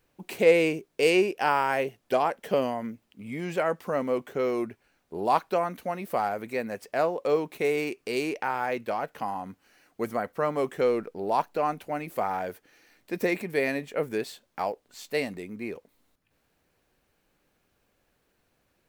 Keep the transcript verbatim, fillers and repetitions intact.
K A I dot com. Use our promo code Locked On twenty-five. Again, that's L O K A I dot com with my promo code Locked On twenty-five to take advantage of this outstanding deal.